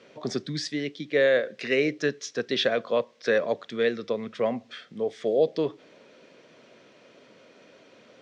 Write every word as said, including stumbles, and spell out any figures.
Und so die Auswirkungen geredet. Das ist auch gerade äh, aktuell der Donald Trump noch vor der